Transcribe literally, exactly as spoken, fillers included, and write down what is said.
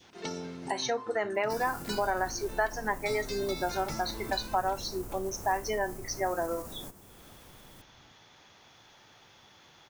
Això ho podem veure vora les ciutats en aquelles diminutes hortes fetes per oci o nostàlgia d'antics llauradors.